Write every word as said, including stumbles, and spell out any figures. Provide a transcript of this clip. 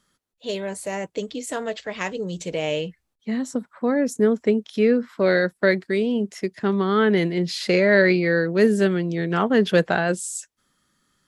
Hey, Rosa, thank you so much for having me today. Yes, of course. No, thank you for for agreeing to come on and, and share your wisdom and your knowledge with us.